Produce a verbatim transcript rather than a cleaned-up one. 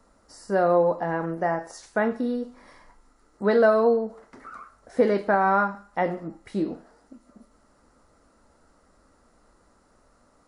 So um, that's Frankie, Willow, Philippa and Pew.